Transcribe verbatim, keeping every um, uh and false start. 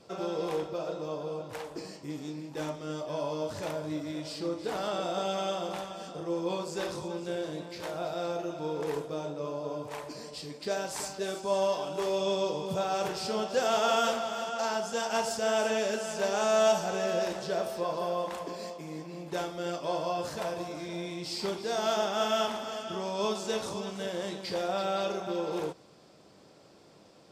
بلا این دم آخری شدم روز خونه کرب و بلا شکست بال و پر شدم از اثر زهر جفا این دم آخری شدم روز خونه کرب و